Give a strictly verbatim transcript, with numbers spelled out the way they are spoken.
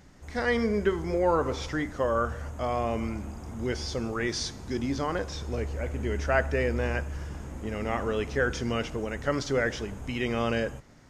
Kind of more of a street car um, with some race goodies on it. Like I could do a track day in that, you know, not really care too much, but when it comes to actually beating on it,